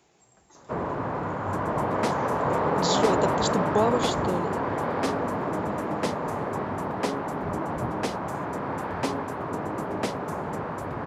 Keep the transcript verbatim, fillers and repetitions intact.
Джой, так ты что, баба что ли?